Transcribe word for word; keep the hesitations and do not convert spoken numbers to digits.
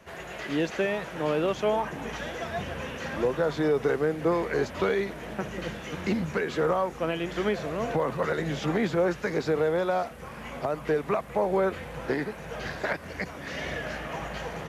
Y este, novedoso. Lo que ha sido tremendo, estoy impresionado. Con el insumiso, ¿no? Por, con el insumiso este que se revela ante el Black Power.